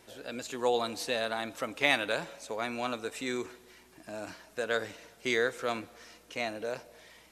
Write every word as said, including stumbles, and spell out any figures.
As Mister Rowland said, I'm from Canada, so I'm one of the few uh, that are here from Canada.